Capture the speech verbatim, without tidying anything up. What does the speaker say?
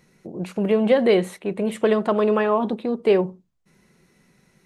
Descobri um dia desses que tem que escolher um tamanho maior do que o teu.